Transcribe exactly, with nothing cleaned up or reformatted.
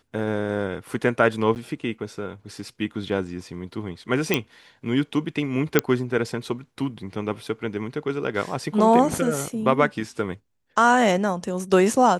é, fui tentar de novo e fiquei com, essa, com esses picos de azia, assim, muito ruins. Mas assim, no YouTube tem muita coisa interessante sobre tudo, então dá pra você aprender muita coisa legal. Assim como tem Nossa, muita sim. babaquice também. Ah, é, não, tem os dois lados.